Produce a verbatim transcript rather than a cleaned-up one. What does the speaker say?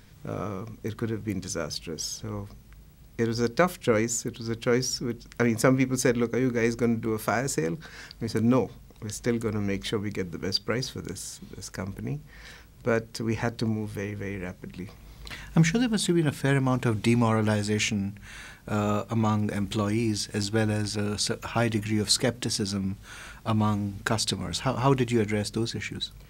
uh, it could have been disastrous. So it was a tough choice. It was a choice which, I mean, some people said, look, are you guys going to do a fire sale? We said, no, we're still going to make sure we get the best price for this, this company. But we had to move very, very rapidly. I'm sure there must have been a fair amount of demoralization uh, among employees, as well as a high degree of skepticism among customers. How, how did you address those issues?